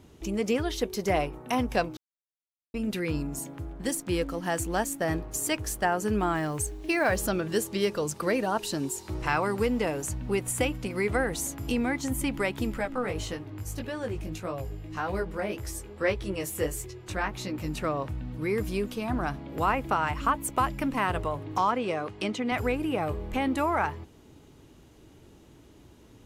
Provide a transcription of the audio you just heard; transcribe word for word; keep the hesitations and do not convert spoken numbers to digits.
In the dealership today and come dreams. This vehicle has less than six thousand miles. Here are some of this vehicle's great options: power windows with safety reverse, emergency braking preparation, stability control, power brakes, braking assist, traction control, rear view camera, Wi-Fi hotspot compatible, audio, internet radio, Pandora,